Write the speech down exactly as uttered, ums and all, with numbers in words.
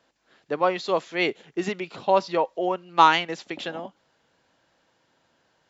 Then why are you so afraid? Is it because your own mind is fictional?